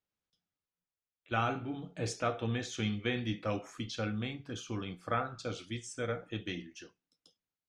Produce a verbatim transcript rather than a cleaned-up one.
L'album è stato messo in vendita ufficialmente solo in Francia, Svizzera e Belgio.